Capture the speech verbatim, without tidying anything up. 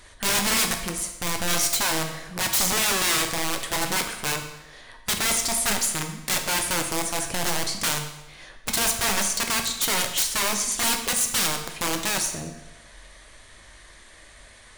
And I'm very happy for those too, which is really what we're looking for. That Mister Simpson, at those seasons, was condemned to die, but he was promised to go to church so as his life is spared if he will do so.